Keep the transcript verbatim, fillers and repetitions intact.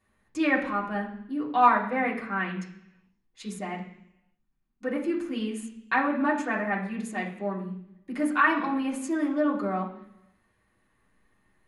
"Dear papa, you are very kind," she said. "But if you please, I would much rather have you decide for me, because I am only a silly little girl."